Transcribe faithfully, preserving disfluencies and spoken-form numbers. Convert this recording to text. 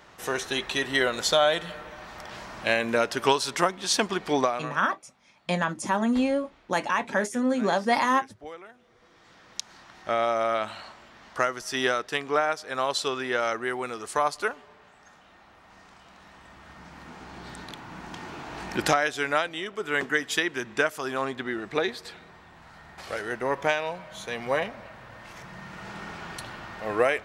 First aid kit here on the side. And uh, to close the trunk, just simply pull down. Not. And I'm telling you, like, I personally nice love the app. Spoiler. Uh, privacy uh, tint glass, and also the uh, rear window defroster. The tires are not new, but they're in great shape. They definitely don't need to be replaced. Right rear door panel, same way. All right,